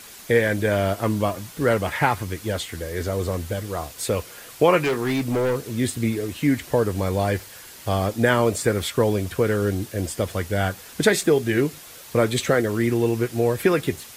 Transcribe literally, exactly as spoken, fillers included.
and uh, I'm about read about half of it yesterday as I was on bed rot. So wanted to read more. It used to be a huge part of my life. Uh, now, instead of scrolling Twitter and, and stuff like that, which I still do, but I'm just trying to read a little bit more. I feel like it's